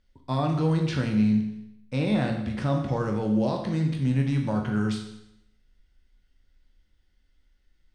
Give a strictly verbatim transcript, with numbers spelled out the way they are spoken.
ongoing training, and become part of a welcoming community of marketers